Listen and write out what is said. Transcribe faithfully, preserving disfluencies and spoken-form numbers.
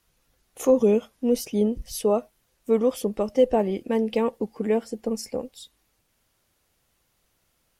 Fourrures, mousseline, soie, velours sont portés par les mannequins aux couleurs étincelantes.